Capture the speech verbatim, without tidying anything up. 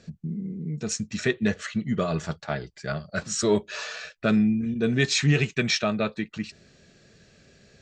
das sind die Fettnäpfchen überall verteilt, ja. Also dann, dann wird es schwierig, den Standard wirklich